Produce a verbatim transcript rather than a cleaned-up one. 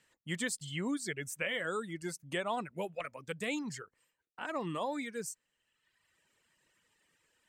You just use it. It's there. You just get on it. Well, what about the danger? I don't know. You just...